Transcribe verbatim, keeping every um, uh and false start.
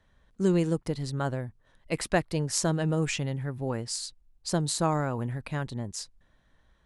Louis looked at his mother, expecting some emotion in her voice, some sorrow in her countenance.